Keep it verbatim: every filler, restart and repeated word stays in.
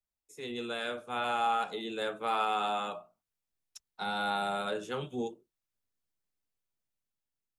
Ele leva, ele leva a jambu.